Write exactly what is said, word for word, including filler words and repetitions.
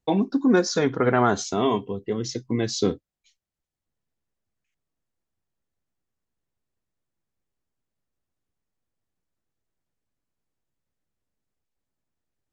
Como tu começou em programação? Por que você começou?